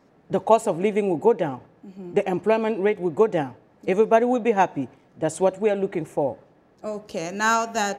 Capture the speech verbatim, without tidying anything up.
the cost of living will go down. Mm-hmm. The employment rate will go down. Everybody will be happy. That's what we are looking for. Okay, now that